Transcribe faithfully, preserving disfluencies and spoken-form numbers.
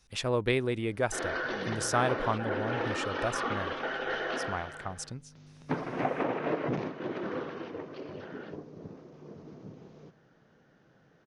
I shall obey Lady Augusta, and decide upon the one who shall best merit it, smiled Constance.